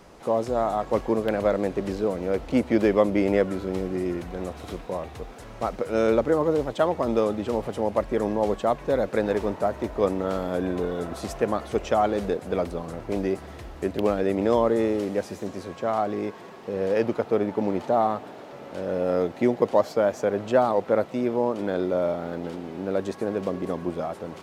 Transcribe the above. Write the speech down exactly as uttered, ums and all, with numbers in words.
Cosa ha qualcuno che ne ha veramente bisogno e chi più dei bambini ha bisogno di, del nostro supporto. Ma, eh, la prima cosa che facciamo quando diciamo, facciamo partire un nuovo chapter è prendere i contatti con eh, il, il sistema sociale de, della zona, quindi il Tribunale dei Minori, gli assistenti sociali, eh, educatori di comunità, eh, chiunque possa essere già operativo nel, nel, nella gestione del bambino abusato.